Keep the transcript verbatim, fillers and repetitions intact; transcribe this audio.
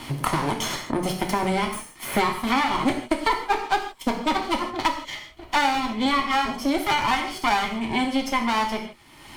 Gut, und ich betone jetzt für Frauen. äh, wir werden tiefer einsteigen in die Thematik